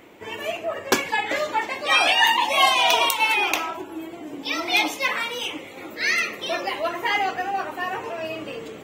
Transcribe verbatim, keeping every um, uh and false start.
ఒకసారి ఒకరు ఒకసారి